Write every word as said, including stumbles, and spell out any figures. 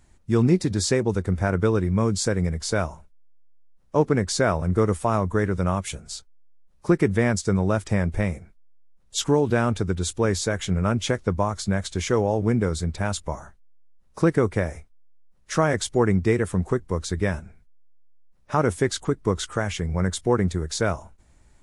You'll need to disable the compatibility mode setting in Excel. Open Excel and go to File greater than Options. Click Advanced in the left-hand pane. Scroll down to the Display section and uncheck the box next to Show all windows in Taskbar. Click OK. Try exporting data from QuickBooks again. How to fix QuickBooks crashing when exporting to Excel.